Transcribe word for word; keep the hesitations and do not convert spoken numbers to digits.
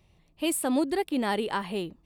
हे समुद्रकिनारी आहे.